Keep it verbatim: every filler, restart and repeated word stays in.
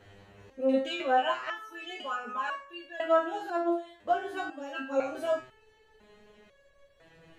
त्यही भएर आफैले घरमा प्रिपेयर गर्नुहोस् अब गर्नु सक्नु भएन फलाउनु सक्नु